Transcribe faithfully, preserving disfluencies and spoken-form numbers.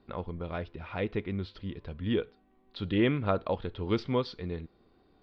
auch im Bereich der Hightech-Industrie etabliert. Zudem hat auch der Tourismus in den